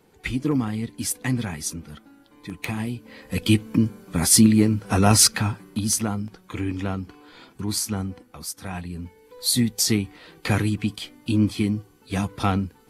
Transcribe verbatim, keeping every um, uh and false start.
Pedro Meyer ist ein Reisender. Türkei, Ägypten, Brasilien, Alaska, Island, Grönland, Russland, Australien, Südsee, Karibik, Indien, Japan,